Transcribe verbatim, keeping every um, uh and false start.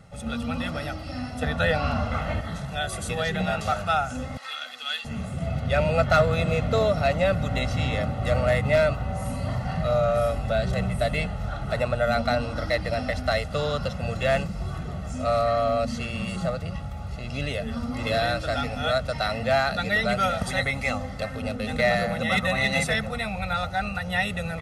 Sebenarnya cuman dia banyak cerita yang nggak sesuai dengan fakta. Gitu aja sih. Yang mengetahui itu hanya Bu Desi ya, yang lainnya eh, Mbak Sandy tadi hanya menerangkan terkait dengan pesta itu, terus kemudian eh, si siapa sih? Si Willy ya, dia saking pula tetangga, tetangga gitu kan, juga punya bengkel, yang punya bengkel. Dan ini saya pun yang mengenalkan Nyai dengan